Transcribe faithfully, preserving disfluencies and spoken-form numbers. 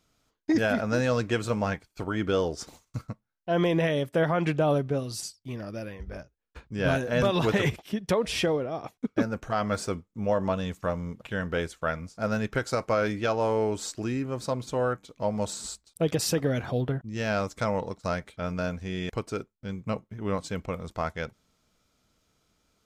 Yeah, and then he only gives them like three bills. I mean, hey, if they're hundred dollar bills, you know that ain't bad. Yeah, but, and but like, the, don't show it off. And the promise of more money from Kieran Bay's friends, and then he picks up a yellow sleeve of some sort, almost like a cigarette holder. Yeah, that's kind of what it looks like. And then he puts it in. Nope, we don't see him put it in his pocket.